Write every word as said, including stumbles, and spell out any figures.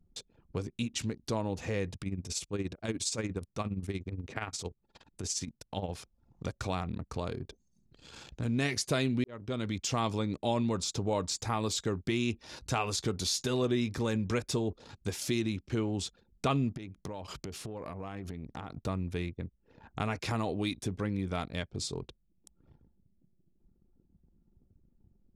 with each MacDonald head being displayed outside of Dunvegan Castle, the seat of the Clan MacLeod. Now, next time we are going to be travelling onwards towards Talisker Bay, Talisker Distillery, Glenbrittle, the Fairy Pools, Dunbaigbroch before arriving at Dunvegan. And I cannot wait to bring you that episode.